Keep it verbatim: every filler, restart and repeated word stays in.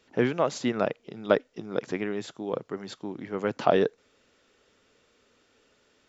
Have you not seen like in like in like secondary school or primary school if you're very tired